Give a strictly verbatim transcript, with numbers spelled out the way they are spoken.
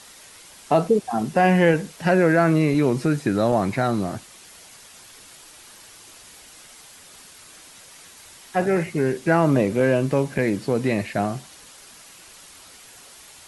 啊，对啊，但是他就让你有自己的网站嘛，他就是让每个人都可以做电商。